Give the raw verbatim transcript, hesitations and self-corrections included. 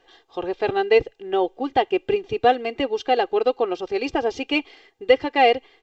Jorge Fernández no oculta que principalmente busca el acuerdo con los socialistas, así que deja caer